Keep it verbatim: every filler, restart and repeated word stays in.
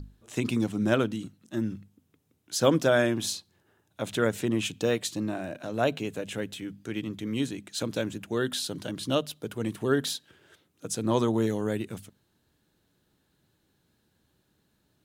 thinking of a melody. And sometimes after I finish a text and I, I like it, I try to put it into music. Sometimes it works, sometimes not. But when it works, that's another way already of